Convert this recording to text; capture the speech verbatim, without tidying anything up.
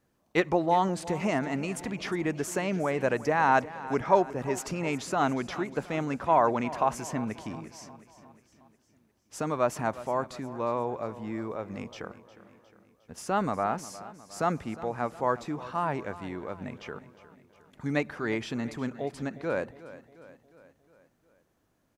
It belongs to him and needs to be treated the same way that a dad would hope that his teenage son would treat the family car when he tosses him the keys. Some of us have far too low a view of nature. But some of us, some people, have far too high a view of nature. We make creation into an ultimate good.